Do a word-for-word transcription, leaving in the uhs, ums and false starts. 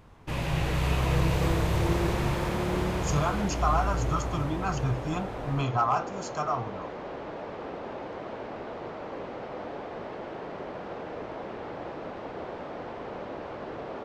Serán instaladas dos turbinas de cien megavatios cada uno.